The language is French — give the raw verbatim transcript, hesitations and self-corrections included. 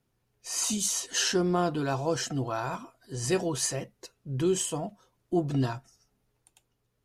six chemin de la Roche Noire, zéro sept, deux cents Aubenas